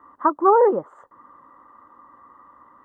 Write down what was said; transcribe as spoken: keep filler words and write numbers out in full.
How glorious!